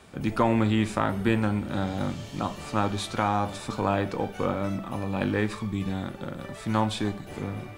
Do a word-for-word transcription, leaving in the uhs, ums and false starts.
Die komen hier vaak binnen uh, nou, vanuit de straat, begeleid op uh, allerlei leefgebieden, uh, financiën uh,